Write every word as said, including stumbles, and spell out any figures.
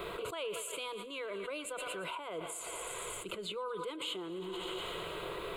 place, stand near, and raise up your heads, because your redemption